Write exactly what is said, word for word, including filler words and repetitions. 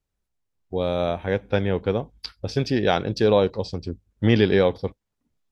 وحاجات تانية وكده. بس انت يعني انت ايه رأيك اصلا؟ انت ميلي لايه اكتر؟